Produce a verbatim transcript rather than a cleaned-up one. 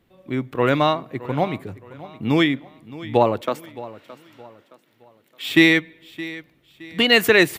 E problema economică. Nu-i boala aceasta. Și, bineînțeles,